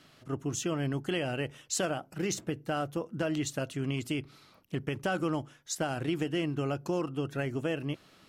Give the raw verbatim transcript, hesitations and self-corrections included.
propulsione nucleare sarà rispettato dagli Stati Uniti. Il Pentagono sta rivedendo l'accordo tra i governi